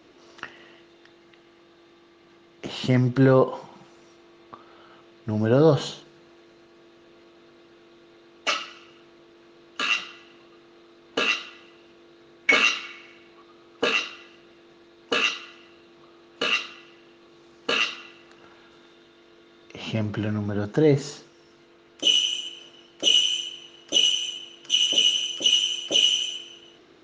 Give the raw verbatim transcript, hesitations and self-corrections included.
Ejemplo número dos. Ejemplo número tres.